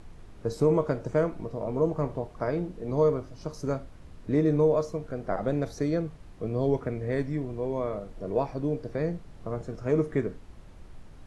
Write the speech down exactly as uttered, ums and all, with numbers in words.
بس هما كانت فاهم مت- عمرهم ما كانوا متوقعين ان هو يبقى الشخص ده. ليه؟ لان هو اصلا كان تعبان نفسيا، وان هو كان هادي، وان هو كان لوحده، انت فاهم، فكانش متخيله في كده.